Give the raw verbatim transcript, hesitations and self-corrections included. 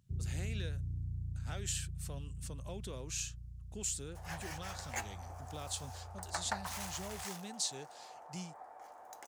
Dat hele huis van, van auto's, kosten, moet je omlaag gaan brengen. In plaats van, want er zijn gewoon zoveel mensen die